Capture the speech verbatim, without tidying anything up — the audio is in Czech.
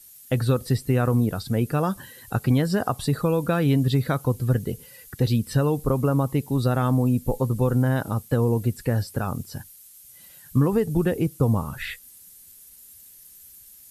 exorcisty Jaromíra Smejkala a kněze a psychologa Jindřicha Kotvrdy, kteří celou problematiku zarámují po odborné a teologické stránce. Mluvit bude i Tomáš.